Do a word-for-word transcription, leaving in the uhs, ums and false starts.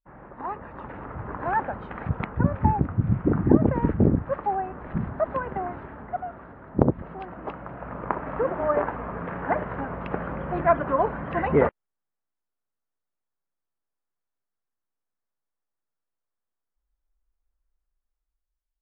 Come on, Archie. Come on, Archie. Come on, Bear. Come on, Bear. Good boy. Good boy, Bear. Come on. Good boy. Good boy. Right? Can you grab the dog for me? Yeah.